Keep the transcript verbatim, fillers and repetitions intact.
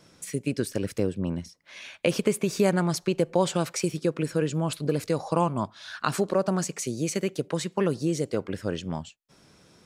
θητή τους τελευταίους μήνες. Έχετε στοιχεία να μας πείτε πόσο αυξήθηκε ο πληθωρισμός τον τελευταίο χρόνο, αφού πρώτα μας εξηγήσετε και πώς υπολογίζεται ο πληθωρισμός?